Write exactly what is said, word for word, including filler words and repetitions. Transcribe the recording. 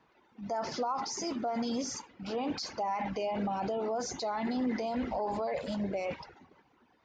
The Flopsy Bunnies dreamt that their mother was turning them over in bed.